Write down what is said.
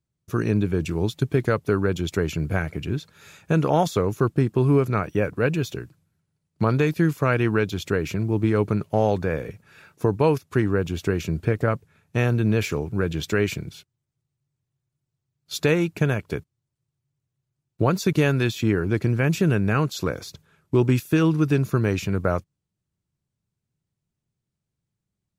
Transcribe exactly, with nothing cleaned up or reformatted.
for individuals to pick up their registration packages, and also for people who have not yet registered. Monday through Friday registration will be open all day for both pre-registration pickup and initial registrations. Stay connected. Once again this year, the convention announce list will be filled with information about